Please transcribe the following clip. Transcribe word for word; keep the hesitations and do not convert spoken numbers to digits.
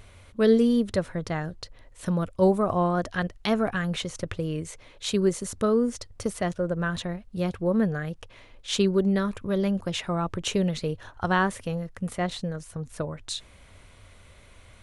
Relieved of her doubt, somewhat overawed and ever anxious to please, she was disposed to settle the matter, yet womanlike, she would not relinquish her opportunity of asking a concession of some sort.